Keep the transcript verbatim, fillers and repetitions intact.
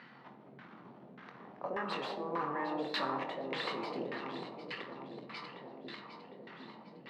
Clams are small, round, soft, and tasty.